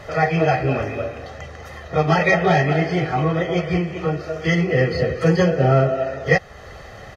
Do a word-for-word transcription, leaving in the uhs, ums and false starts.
tracking राख्नु भनेको र मार्केटमा हामीले चाहिँ हाम्रोमा एक दिन ट्रेनिङ कन्सल्ट